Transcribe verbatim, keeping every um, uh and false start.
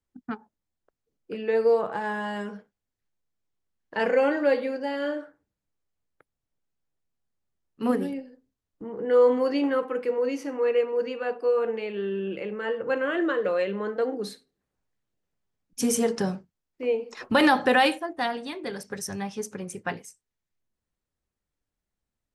Ajá. Y luego a, a Ron lo ayuda... Moody. No, Moody no, porque Moody se muere. Moody va con el, el malo, bueno, no el malo, el Mondongus. Sí, es cierto. Sí. Bueno, pero ahí falta alguien de los personajes principales.